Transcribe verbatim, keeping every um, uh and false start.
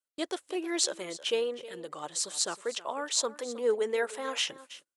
Yet the figures of Aunt Jane and the Goddess of Suffrage are something new in their fashion.